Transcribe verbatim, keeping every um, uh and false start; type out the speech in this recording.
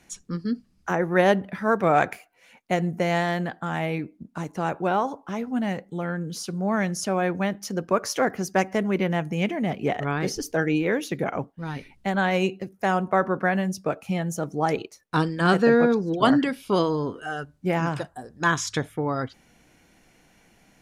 Mm-hmm. I read her book, and then I I thought, well, I want to learn some more. And so I went to the bookstore, because back then we didn't have the internet yet. Right. This is thirty years ago. Right. And I found Barbara Brennan's book, Hands of Light. Another wonderful uh, yeah. master for